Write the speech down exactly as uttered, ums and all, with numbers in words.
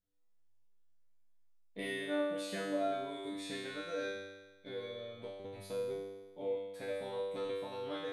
E, yapmışken bari bu şeylere de e, dokunsaydım. O telefon hatları falan var ya.